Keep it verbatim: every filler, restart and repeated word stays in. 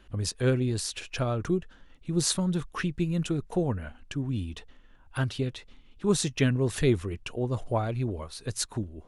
From his earliest childhood, he was fond of creeping into a corner to read, and yet he was a general favourite all the while he was at school.